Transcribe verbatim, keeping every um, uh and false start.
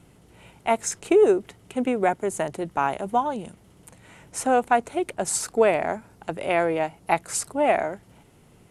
X cubed can be represented by a volume. So if I take a square of area x squared